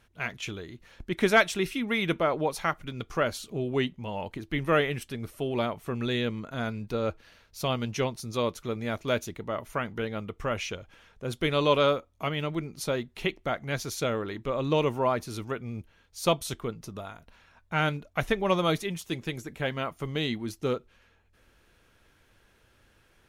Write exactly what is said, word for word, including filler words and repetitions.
actually, because actually if you read about what's happened in the press all week, Mark, it's been very interesting, the fallout from Liam and uh, Simon Johnson's article in The Athletic about Frank being under pressure. There's been a lot of, I mean, I wouldn't say kickback necessarily, but a lot of writers have written subsequent to that. And I think one of the most interesting things that came out for me was that